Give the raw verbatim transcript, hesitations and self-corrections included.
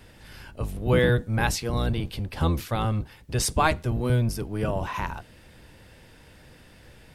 of where masculinity can come from despite the wounds that we all have.